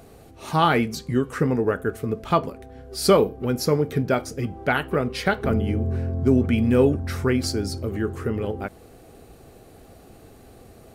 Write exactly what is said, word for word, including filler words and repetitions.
hides your criminal record from the public. So when someone conducts a background check on you, there will be no traces of your criminal activity.